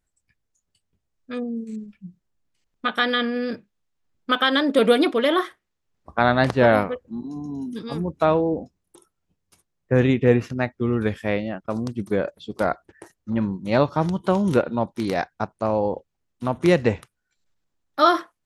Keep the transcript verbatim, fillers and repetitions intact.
Hmm, makanan makanan dua-duanya boleh lah. Makanan aja. Hmm, Mm-mm. kamu tahu dari dari snack dulu deh kayaknya. Kamu juga suka nyemil. Kamu tahu nggak Nopia atau Nopia deh? Oh,